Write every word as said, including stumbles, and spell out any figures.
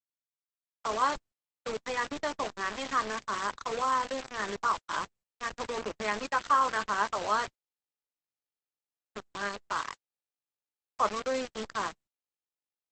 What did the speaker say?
แต่ว่าหนูพยายามที่จะส่งงานให้ทันนะคะเขาว่าเรื่องงานหรือเปล่าคะงานชมรมหนูพยายามที่จะเข้านะคะแต่ว่าหนูมาสายขอโทษด้วยจริงๆค่ะ